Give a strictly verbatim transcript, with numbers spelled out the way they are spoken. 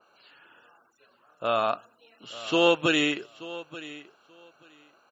uh, sobre, sobre